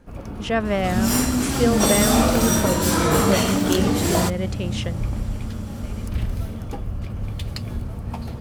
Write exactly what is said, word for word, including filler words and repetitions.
Javert, still bound to the post, was engaged in meditation.